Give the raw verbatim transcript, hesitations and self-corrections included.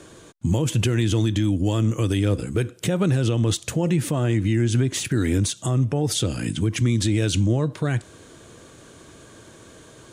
Most attorneys only do one or the other, but Kevin has almost twenty-five years of experience on both sides, which means he has more practice.